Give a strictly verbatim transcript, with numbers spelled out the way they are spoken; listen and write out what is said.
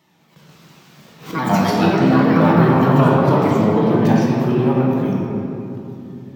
Mae wedi arwain yn gyfartal i fod yn gallu gwylio rygbi.